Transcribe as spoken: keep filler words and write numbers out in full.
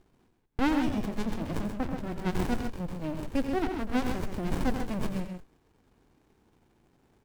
Early intervention is important to reduce substance use. Before progressive to substance use.